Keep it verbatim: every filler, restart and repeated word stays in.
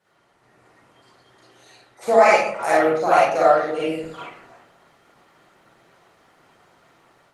"Quite," I replied guardedly.